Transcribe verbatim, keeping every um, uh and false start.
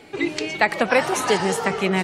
Tak to preto ste dnes taký nervózny.